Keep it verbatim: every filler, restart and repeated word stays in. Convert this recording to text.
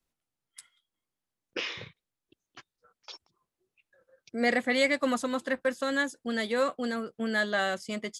Me refería que como somos tres personas, una yo, una, una la siguiente chica.